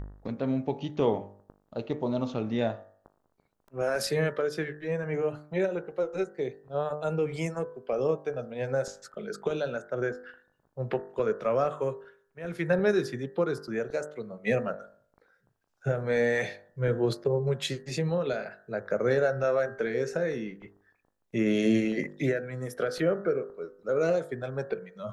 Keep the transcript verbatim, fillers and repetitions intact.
Cuéntame un poquito, hay que ponernos al día. Va, sí, me parece bien, amigo. Mira, lo que pasa es que no ando bien ocupadote en las mañanas con la escuela, en las tardes un poco de trabajo. Mira, al final me decidí por estudiar gastronomía, hermano. O sea, me, me gustó muchísimo la, la carrera, andaba entre esa y, y, y administración, pero pues la verdad al final me terminó